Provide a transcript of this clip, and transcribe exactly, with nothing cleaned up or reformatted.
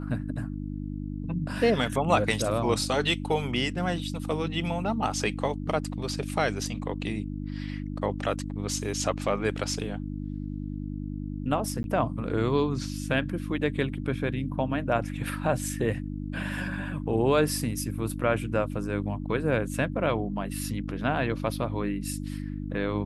É, mas vamos lá, que a gente Gostava falou muito. só de comida, mas a gente não falou de mão da massa. E qual o prato que você faz, assim, qual que, qual o prato que você sabe fazer pra ceia? Nossa, então, eu sempre fui daquele que preferia encomendar do que fazer. Ou assim, se fosse para ajudar a fazer alguma coisa, sempre era o mais simples, né? Ah, eu faço arroz, eu